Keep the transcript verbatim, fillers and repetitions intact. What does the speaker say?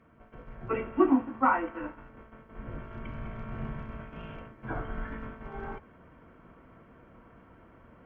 But it wouldn't surprise her.